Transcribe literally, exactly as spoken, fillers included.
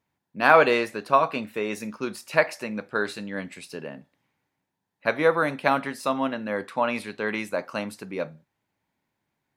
Nowadays, the talking phase includes texting the person you're interested in. Have you ever encountered someone in their twenties or thirties that claims to be a